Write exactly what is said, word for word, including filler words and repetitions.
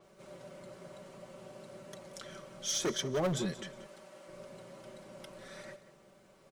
Six ones in it.